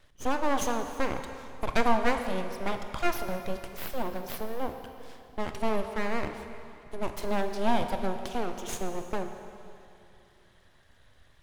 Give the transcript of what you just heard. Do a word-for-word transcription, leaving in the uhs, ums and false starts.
Travelers are thought that other ruffians might possibly be concealed in some nook, not very far off, and that Thénardier did not care to see the boat.